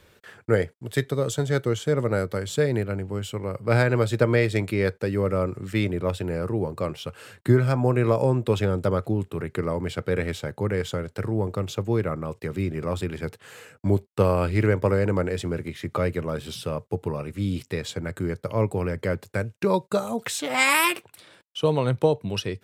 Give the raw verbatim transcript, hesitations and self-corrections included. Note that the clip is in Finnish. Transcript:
No ei, mutta sitten tota, sen sijaan, että olisi selvänä jotain seinillä, niin voisi olla vähän enemmän sitä meisinkiä, että juodaan viinilasinen ja ruoan kanssa. Kyllähän monilla on tosiaan tämä kulttuuri kyllä omissa perheissä ja kodeissaan, että ruoan kanssa voidaan nauttia viinilasilliset, mutta hirveän paljon enemmän esimerkiksi kaikenlaisessa populaariviihteessä näkyy, että alkoholia käytetään dokaukseen. Suomalainen popmusiikki